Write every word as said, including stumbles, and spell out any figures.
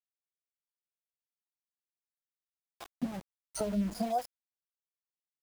それもその